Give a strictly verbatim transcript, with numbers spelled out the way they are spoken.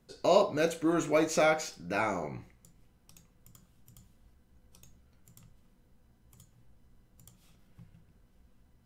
up. Mets, Brewers, White Sox down.